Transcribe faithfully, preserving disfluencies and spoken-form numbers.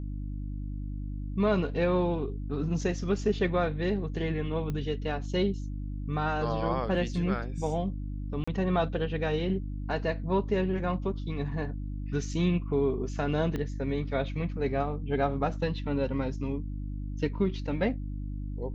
Mano, eu, eu não sei se você chegou a ver o trailer novo do G T A seis, mas o jogo Nó, vi parece muito demais. bom. Tô muito animado para jogar ele. Até que voltei a jogar um pouquinho do cinco, o San Andreas também, que eu acho muito legal. Jogava bastante quando era mais novo. Você curte também?